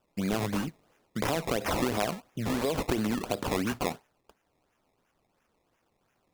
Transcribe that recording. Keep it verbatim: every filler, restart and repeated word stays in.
Mardi, Bracat Serra divorce lui après huit ans.